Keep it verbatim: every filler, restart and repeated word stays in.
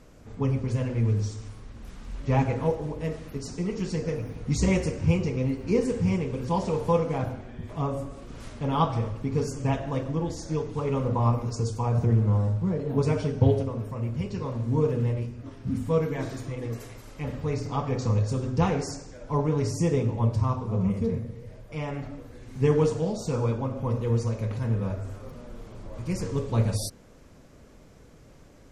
when he presented me with this jacket. Oh, and it's an interesting thing. You say it's a painting, and it is a painting, but it's also a photograph of an object, because that like little steel plate on the bottom that says five thirty-nine right, yeah. was actually bolted on the front. He painted on wood, and then he, he photographed his painting and placed objects on it. So the dice are really sitting on top of a oh, painting. Okay. And there was also, at one point, there was like a kind of a, I guess it looked like a